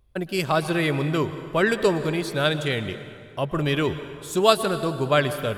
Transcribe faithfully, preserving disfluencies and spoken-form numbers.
కి హాజరయ్యే ముందు పళ్ళు తోముకుని స్నానం చేయండి, అప్పుడు మీరు సువాసనతో గుబాళిస్తారు.